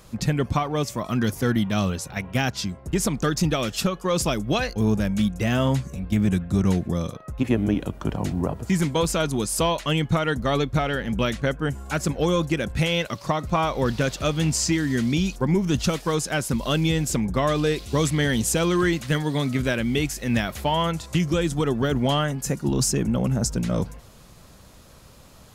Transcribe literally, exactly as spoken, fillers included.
Tender pot roast for under thirty dollars. I got you. Get some thirteen dollar chuck roast. Like what? Oil that meat down and give it a good old rub. Give your meat a good old rub. Season both sides with salt, onion powder, garlic powder, and black pepper. Add some oil, get a pan, a crock pot, or a Dutch oven, sear your meat. Remove the chuck roast, add some onions, some garlic, rosemary, and celery. Then we're gonna give that a mix in that fond. Deglaze with a red wine. Take a little sip, no one has to know.